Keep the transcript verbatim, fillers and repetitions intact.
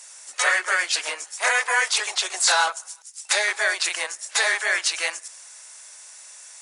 Peri peri chicken, peri peri chicken, chicken stop. Peri peri chicken, peri peri chicken.